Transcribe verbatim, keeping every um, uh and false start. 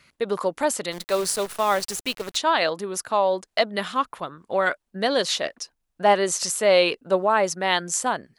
Biblical precedent goes so far as to speak of a child who was called Ibn Hakwam, or Melishit, that is to say, the wise man's son.